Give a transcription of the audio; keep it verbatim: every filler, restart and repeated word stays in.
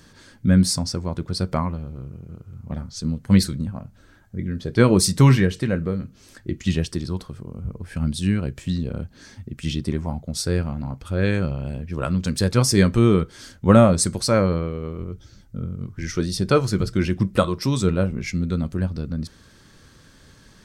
même sans savoir de quoi ça parle. Euh, voilà, c'est mon premier souvenir euh, avec Dream Theater. Aussitôt, j'ai acheté l'album, et puis j'ai acheté les autres au, au fur et à mesure, et puis euh, et puis j'ai été les voir en concert un an après. Euh, et puis voilà, donc Dream Theater, c'est un peu, euh, voilà, c'est pour ça euh, euh, que j'ai choisi cette œuvre, c'est parce que j'écoute plein d'autres choses. Là, je me donne un peu l'air d'un